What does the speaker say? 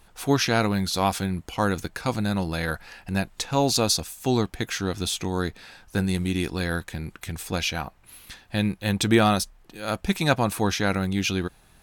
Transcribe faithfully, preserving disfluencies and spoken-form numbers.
Foreshadowing is often part of the covenantal layer, and that tells us a fuller picture of the story than the immediate layer can can flesh out. And and to be honest, uh, picking up on foreshadowing usually